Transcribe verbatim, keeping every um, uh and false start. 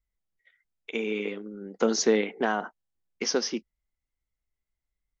Eh, entonces, nada, eso sí.